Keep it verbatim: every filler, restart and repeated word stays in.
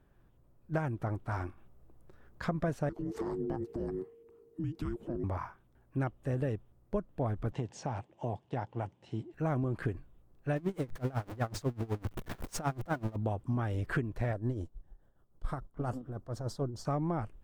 ด้านต่างๆคำภาษาอีสานบางตอนมีใจความว่านับแต่ได้ปลดปล่อยประเทศชาติออกจากลัทธิล่าเมืองขึ้นและมีเอกราชอย่างสมบูรณ์สร้างตั้งระบอบใหม่ขึ้นแทนนี้พรรครัฐและประชาชนสามารถ